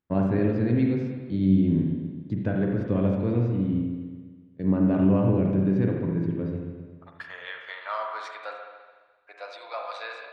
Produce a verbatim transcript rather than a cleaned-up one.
base de los enemigos y quitarle pues todas las cosas y eh, mandarlo a jugar desde cero, por decirlo así. Ok, ok, no, pues qué tal, qué tal si jugamos ese.